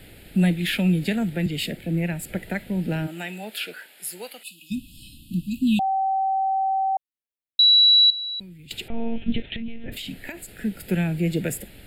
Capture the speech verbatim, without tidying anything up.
W najbliższą niedzielę odbędzie się premiera spektaklu dla najmłodszych Złotociuli. Dokładniej opowieść o dziewczynie ze wsi Kack, która wiedzie bez